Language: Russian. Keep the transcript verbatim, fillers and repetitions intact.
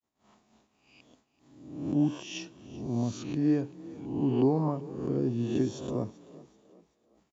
путч в москве у дома правительства